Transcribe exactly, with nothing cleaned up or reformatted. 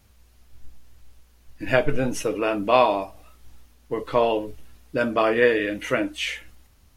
Inhabitants of Lamballe were called "Lambalais" in French.